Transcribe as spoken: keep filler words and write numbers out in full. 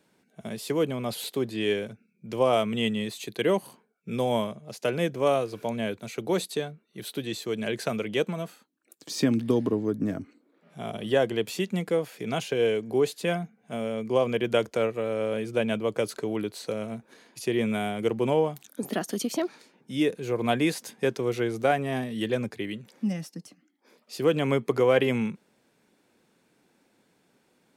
А, Сегодня у нас в студии два мнения из четырех, но остальные два заполняют наши гости. И в студии сегодня Александр Гетманов. Всем доброго дня. а, Я Глеб Ситников и наши гости, а, главный редактор а, издания «Адвокатская улица» Екатерина Горбунова. Здравствуйте всем. И журналист этого же издания Елена Кривень. Здравствуйте. Сегодня мы поговорим